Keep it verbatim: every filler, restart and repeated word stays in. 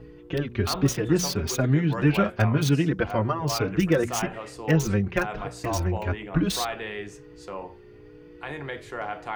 Quelques spécialistes s'amusent déjà à mesurer les performances des Galaxy S vingt-quatre, S vingt-quatre Plus